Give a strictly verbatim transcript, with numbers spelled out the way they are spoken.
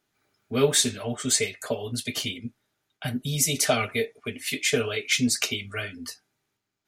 Wilson also said Collins became "an easy target when future elections came round".